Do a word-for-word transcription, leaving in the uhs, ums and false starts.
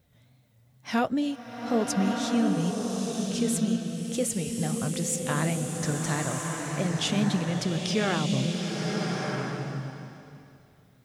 Help me, hold me, heal me, kiss me, kiss me. No, I'm just adding to the title and changing it into a Cure album.